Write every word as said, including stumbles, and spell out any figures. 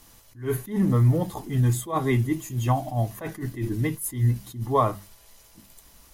Le film montre une soirée d'étudiants en faculté de médecine qui boivent.